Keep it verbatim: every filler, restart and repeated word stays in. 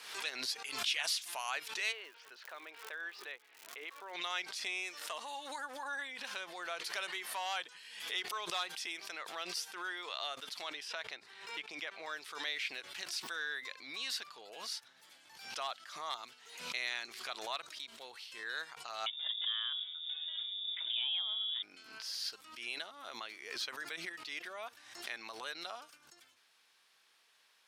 wins in just five days. This coming Thursday, April nineteenth. Oh, we're worried. We're not, it's going to be fine. April nineteenth, and it runs through uh, the twenty-second. You can get more information at Pittsburgh Musicals dot com, and we've got a lot of people here. Uh, Sabina, am I, is everybody here? Deidre and Melinda.